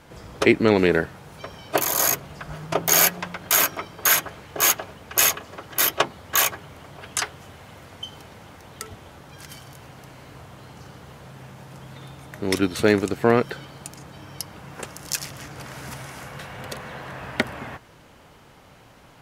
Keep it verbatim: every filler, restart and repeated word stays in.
eight millimeter. And we'll do the same for the front.